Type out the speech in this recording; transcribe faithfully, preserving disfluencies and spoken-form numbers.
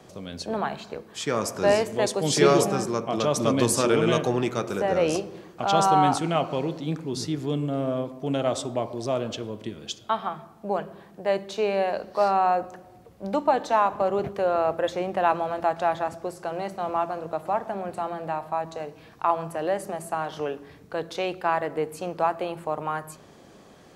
Nu mai știu. Și astăzi, și astăzi la, la, la dosarele, la comunicatele de azi. Această mențiune a apărut inclusiv în uh, punerea sub acuzare în ce vă privește. Aha, bun. Deci, uh, după ce a apărut uh, președintele la momentul acela și a spus că nu este normal pentru că foarte mulți oameni de afaceri au înțeles mesajul că cei care dețin toate informații